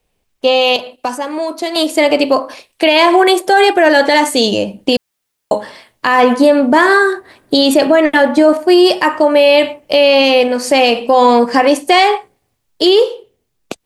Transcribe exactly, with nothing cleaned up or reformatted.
Que pasa mucho en Instagram, que tipo, creas una historia pero la otra la sigue. Alguien va y dice, bueno, yo fui a comer, eh, no sé, con Harry Styles y